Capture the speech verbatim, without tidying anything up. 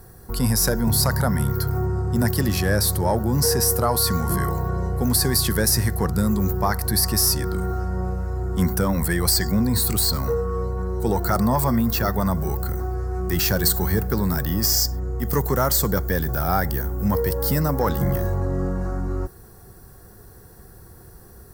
quem recebe um sacramento, e naquele gesto algo ancestral se moveu, como se eu estivesse recordando um pacto esquecido. Então veio a segunda instrução: colocar novamente água na boca, deixar escorrer pelo nariz e procurar sob a pele da águia uma pequena bolinha.